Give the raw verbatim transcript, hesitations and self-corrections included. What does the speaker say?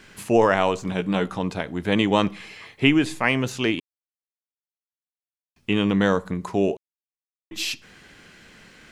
four hours and had no contact with anyone. He was famously in an American court, which